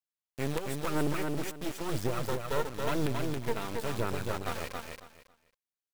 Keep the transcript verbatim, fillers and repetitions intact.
ہندوستان میں کشتی کو زیادہ تر مل مل کے نام سے جانا جانا رہتا ہے.